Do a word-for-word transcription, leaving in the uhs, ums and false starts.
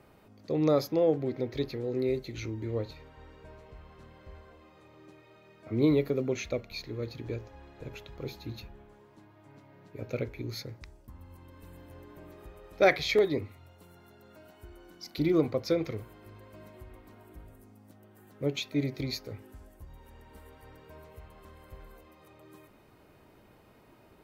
Потом нас снова будет на третьей волне этих же убивать. А мне некогда больше тапки сливать, ребят. Так что простите. Я торопился. Так, еще один. С Кириллом по центру. ноль четыре триста.